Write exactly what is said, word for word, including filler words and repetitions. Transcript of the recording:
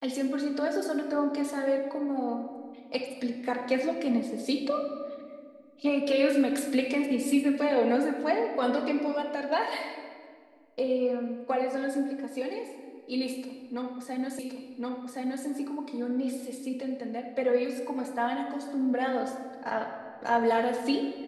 al cien por ciento de eso, solo tengo que saber cómo explicar qué es lo que necesito, que, que ellos me expliquen si sí se puede o no se puede, cuánto tiempo va a tardar, eh, cuáles son las implicaciones y listo. No, o sea, no es, no, o sea, no es en sí como que yo necesite entender, pero ellos como estaban acostumbrados a, a hablar así,